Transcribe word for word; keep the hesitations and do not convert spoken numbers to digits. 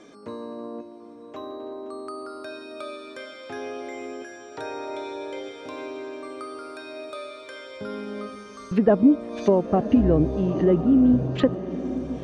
Wydawnictwo Papilon i Legimi przed